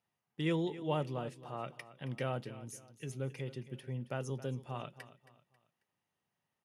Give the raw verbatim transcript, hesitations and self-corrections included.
Beale Wildlife Park and Gardens is located between Basildon Park.